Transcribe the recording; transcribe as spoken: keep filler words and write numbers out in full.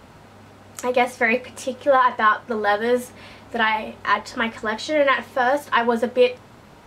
I guess, very particular about the leathers that I add to my collection, and at first I was a bit